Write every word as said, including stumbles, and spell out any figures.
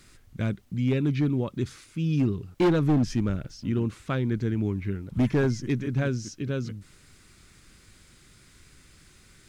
that the energy and what they feel in a Vincy Mass, you don't find it anymore in Trinidad, because it, it has it has